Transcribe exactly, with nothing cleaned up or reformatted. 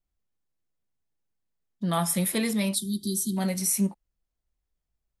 Nossa, infelizmente, eu tô semana de cinco.